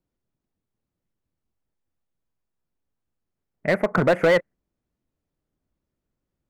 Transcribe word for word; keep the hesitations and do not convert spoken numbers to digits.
يعني فكر بقى شويه.